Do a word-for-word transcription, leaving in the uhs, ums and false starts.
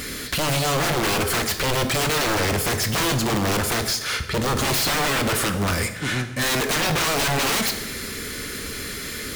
P V O one way, it affects P V P another way, it affects guilds one way, it affects people across server a different way. Mm-hmm. And everybody in the